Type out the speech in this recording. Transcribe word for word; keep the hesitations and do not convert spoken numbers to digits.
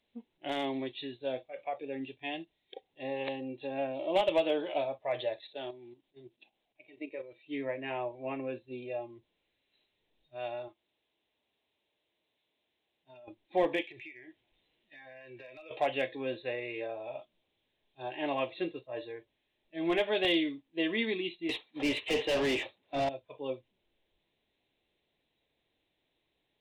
um, which is uh, quite popular in Japan, and uh, a lot of other uh, projects. Um, I can think of a few right now. One was the um, uh, uh, four-bit computer, and another project was a uh, uh, analog synthesizer. And whenever they they re-release these these kits every uh, couple of